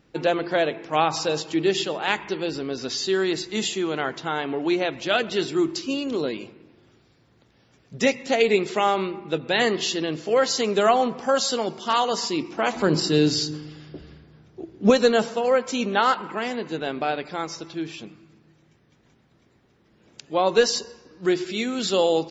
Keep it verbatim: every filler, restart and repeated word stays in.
The democratic process, judicial activism is a serious issue in our time, where we have judges routinely dictating from the bench and enforcing their own personal policy preferences with an authority not granted to them by the Constitution. While this refusal